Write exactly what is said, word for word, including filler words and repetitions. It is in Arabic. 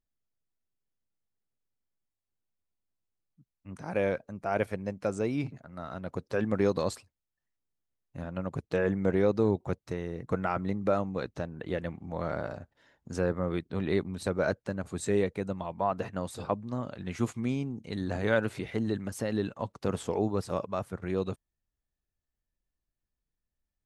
انت عارف انت عارف ان انت زيي، انا انا كنت علم رياضه اصلا. يعني انا كنت علم رياضه، وكنت كنا عاملين بقى م... تن... يعني م... زي ما بتقول ايه، مسابقات تنافسيه كده مع بعض احنا واصحابنا، اللي نشوف مين اللي هيعرف يحل المسائل الاكتر صعوبه، سواء بقى في الرياضه.